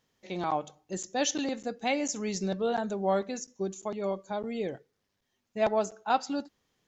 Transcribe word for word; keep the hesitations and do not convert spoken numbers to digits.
out, especially if the pay is reasonable and the work is good for your career. There was absolutely